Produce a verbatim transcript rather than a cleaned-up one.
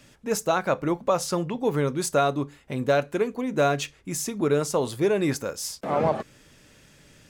Destaca a preocupação do governo do estado em dar tranquilidade e segurança aos veranistas.